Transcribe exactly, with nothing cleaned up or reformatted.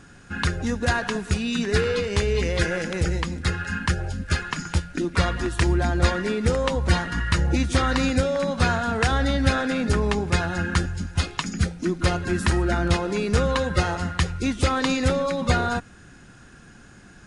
You got to feel it. Look up his soul and running over. It's running over, running, running over. Look up his soul and running over. It's running over.